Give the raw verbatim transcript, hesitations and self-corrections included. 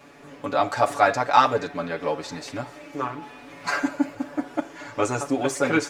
Und am Karfreitag arbeitet man ja, glaube ich, nicht, ne? Nein. Was hast du Ostern getan?